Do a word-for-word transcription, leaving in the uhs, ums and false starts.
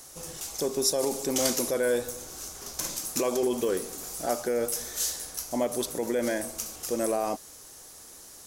Totul s-a rupt în momentul în care, la golul doi. Dacă am mai pus probleme până la